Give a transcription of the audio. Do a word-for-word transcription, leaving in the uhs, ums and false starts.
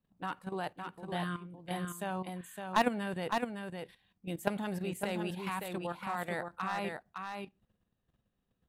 not to let not people to down. Let people down. And so, and so, I don't know that. I don't know that. You know, sometimes we sometimes say we, we have to work harder. Work harder. I, I